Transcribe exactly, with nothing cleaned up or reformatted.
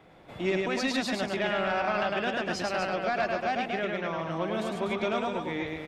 Y después ellos se nos tiraron a agarrar la pelota, empezaron a tocar, a tocar y creo que no, nos volvimos un poquito locos porque